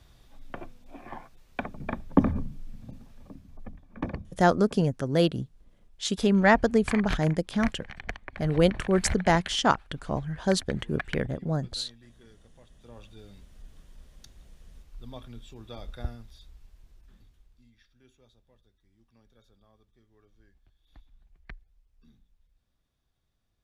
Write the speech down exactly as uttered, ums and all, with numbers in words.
Without looking at the lady, she came rapidly from behind the counter and went towards the back shop to call her husband, who appeared at once.